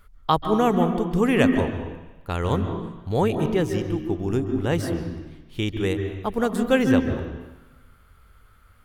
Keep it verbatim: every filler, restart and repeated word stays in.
আপোনাৰ মনটোক ধৰি ৰাখক, কাৰণ মই এতিয়া যিটো ক'বলৈ ওলাইছো সেইটোৱে আপোনাক জোকাৰি যাব।